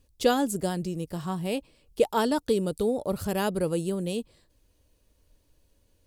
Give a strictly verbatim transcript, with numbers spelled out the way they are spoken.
Charles Gandee نے کہا ہے کہ اعلیٰ قیمتوں اور خراب رویوں نے